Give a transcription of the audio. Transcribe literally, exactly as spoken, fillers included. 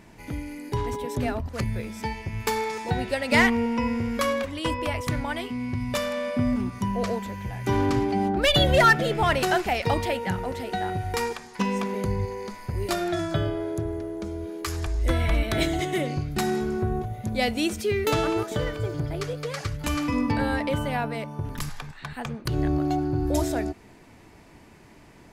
Let's just get our quick boost. What are we gonna get? Please be extra money. Or auto collect. Mini V I P party! Okay, I'll take that. I'll take that. Yeah, these two, I'm not sure if they've played it yet. Uh, if they have, it hasn't been that much. Also,